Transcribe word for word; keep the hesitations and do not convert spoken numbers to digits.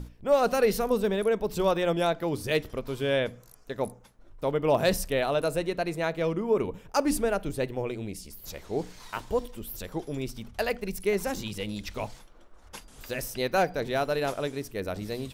No a tady samozřejmě nebudeme potřebovat jenom nějakou zeď, protože jako to by bylo hezké, ale ta zeď je tady z nějakého důvodu. Aby jsme na tu zeď mohli umístit střechu a pod tu střechu umístit elektrické zařízeníčko. Přesně tak, takže já tady dám elektrické zařízeníčko.